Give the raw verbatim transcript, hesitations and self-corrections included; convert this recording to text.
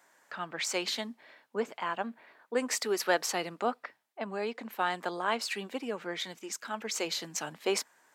Conversation with Adam, links to his website and book, and where you can find the live stream video version of these conversations on Facebook.